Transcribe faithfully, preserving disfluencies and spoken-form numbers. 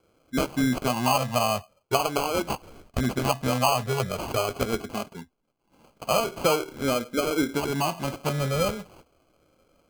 He's got a lot of, uh, lot of knowledge, and he's been up to a lot of good with us, uh, to the country. Alright, so, you know, the other is doing the month, let's put in the news.